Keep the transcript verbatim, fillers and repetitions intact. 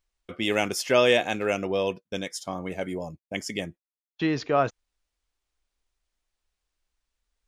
be around Australia and around the world the next time we have you on. Thanks again. Cheers, guys.